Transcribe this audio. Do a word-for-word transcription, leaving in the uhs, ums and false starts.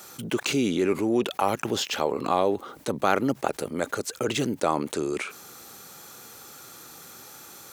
دُکھی ییٚلہِ روٗد آٹوٗہس چھَولنہٕ آو تہٕ برنہٕ پتہٕ مےٚ کھٔژ أڈجن تام تۭر